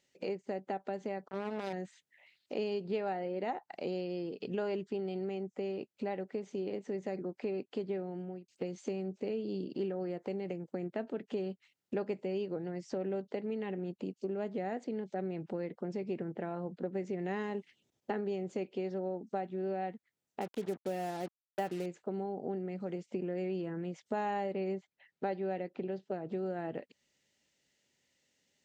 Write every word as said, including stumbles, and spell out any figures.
esta etapa sea como más eh, llevadera. Eh, lo del fin en mente, claro que sí, eso es algo que, que llevo muy presente y, y lo voy a tener en cuenta porque lo que te digo, no es solo terminar mi título allá, sino también poder conseguir un trabajo profesional. También sé que eso va a ayudar a que yo pueda darles como un mejor estilo de vida a mis padres, va a ayudar a que los pueda ayudar